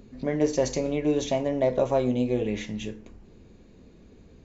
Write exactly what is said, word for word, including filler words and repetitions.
Commitment is testimony to the strength and depth of our unique relationship.